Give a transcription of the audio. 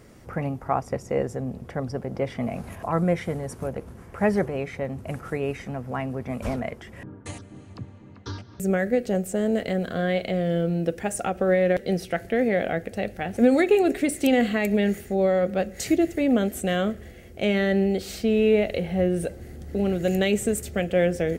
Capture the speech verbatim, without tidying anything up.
printing process is in terms of editioning. Our mission is for the preservation and creation of language and image. I'm Margaret Jensen, and I am the press operator instructor here at Archetype Press. I've been working with Christina Hagman for about two to three months now, and she has one of the nicest printers, or